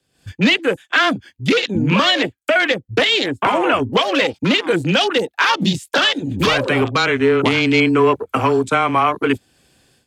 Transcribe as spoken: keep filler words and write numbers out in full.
Nigga, I'm getting money, thirty bands on a Rolex. Niggas know that I be stunting. One thing about it is, you ain't even know it the whole time. I really